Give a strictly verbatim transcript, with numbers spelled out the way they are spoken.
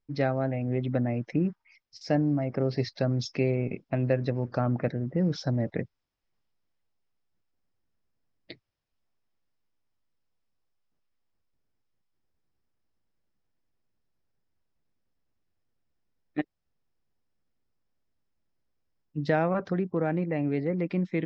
Java language बनाई थी Sun micro systems के अंदर जब वो काम कर रहे थे उस समय पे। जावा थोड़ी पुरानी लैंग्वेज है लेकिन फिर